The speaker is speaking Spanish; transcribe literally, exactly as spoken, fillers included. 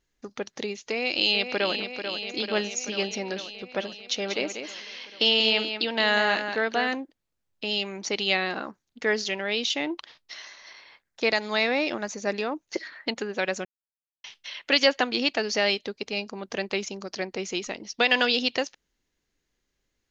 súper triste, eh, pero bueno, pero bueno, igual siguen siendo súper chéveres. Eh, y una girl band eh, sería Girls' Generation, que eran nueve, una se salió, entonces ahora son... Pero ya están viejitas, o sea, de tú que tienen como treinta y cinco, treinta y seis años. Bueno, no viejitas,